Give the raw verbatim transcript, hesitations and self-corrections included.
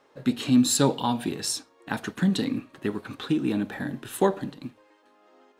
became so obvious after printing that they were completely unapparent before printing.